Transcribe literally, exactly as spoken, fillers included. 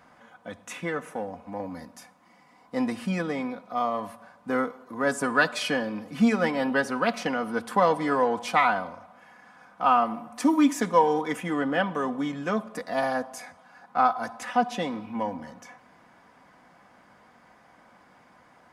A tearful moment in the healing of the resurrection, healing and resurrection of the twelve-year-old child. Um, two weeks ago, if you remember, we looked at uh, a touching moment.